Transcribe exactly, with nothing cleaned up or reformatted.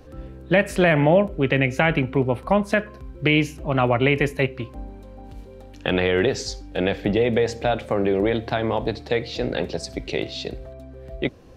Let's learn more with an exciting proof of concept based on our latest I P. And here it is, an F P G A-based platform doing real-time object detection and classification. You